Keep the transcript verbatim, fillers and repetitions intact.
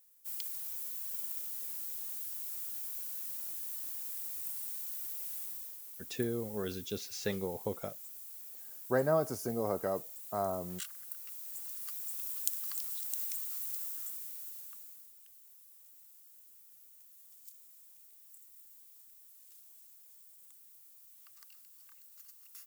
Or two, or is it just a single hookup? Right now it's a single hookup. Um,